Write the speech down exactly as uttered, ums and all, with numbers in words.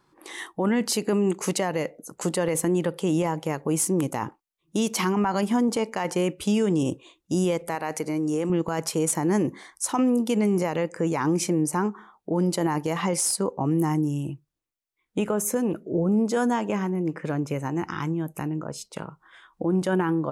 오늘 지금 구절에, 구절에서는 이렇게 이야기하고 있습니다. 이 장막은 현재까지의 비유니 이에 따라 드리는 예물과 제사는 섬기는 자를 그 양심상 온전하게 할 수 없나니. 이것은 온전하게 하는 그런 제사는 아니었다는 것이죠. 온전한 것,